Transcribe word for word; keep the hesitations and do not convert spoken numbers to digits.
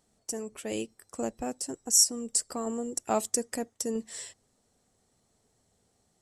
Captain Craig Clapperton assumed command after Captain